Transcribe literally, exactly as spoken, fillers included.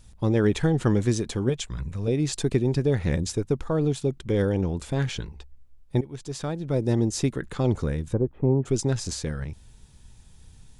On their return from a visit to Richmond, the ladies took it into their heads that the parlors looked bare and old-fashioned, and it was decided by them in secret conclave that a change was necessary.